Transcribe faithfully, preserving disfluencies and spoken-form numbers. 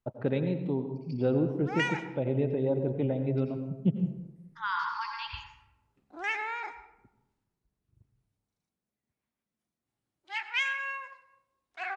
बात करेंगे तो जरूर फिर से कुछ पहेलियां तैयार करके लाएंगे दोनों। हाँ और नेक्स्ट।